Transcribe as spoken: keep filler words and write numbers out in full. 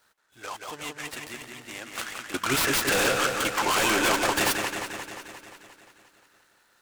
Leur premier but est d'éliminer Humphrey de Gloucester qui pourrait le leur contester.